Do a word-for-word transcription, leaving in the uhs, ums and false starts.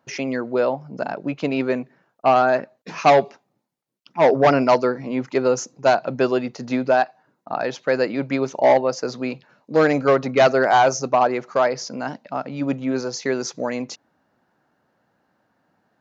accomplishing your will, that we can even uh, help uh, one another, and you've given us that ability to do that. Uh, I just pray that you would be with all of us as we learn and grow together as the body of Christ, and that uh, you would use us here this morning to